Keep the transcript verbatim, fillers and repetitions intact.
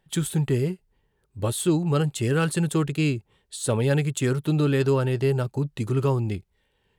చూస్తుంటే, బస్సు మనం చేరాల్సిన చోటుకి సమయానికి చేరుతుందో లేదో అనేదే నాకు దిగులుగా ఉంది.